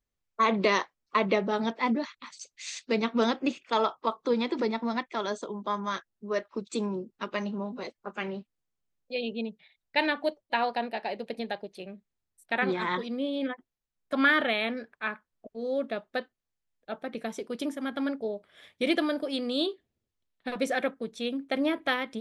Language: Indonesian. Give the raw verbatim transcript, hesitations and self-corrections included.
Ada ada banget, aduh as banyak banget nih kalau waktunya tuh banyak banget kalau seumpama buat kucing. Apa nih, mau bahas apa nih? Ya, ya gini, kan aku tahu kan kakak itu pecinta kucing. Sekarang aku Iya. ini la- kemarin aku dapat apa dikasih kucing sama temanku. Jadi temanku ini habis adop kucing, ternyata